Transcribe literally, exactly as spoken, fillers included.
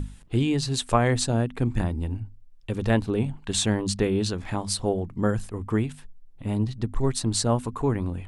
He is his fireside companion, evidently discerns days of household mirth or grief, and deports himself accordingly.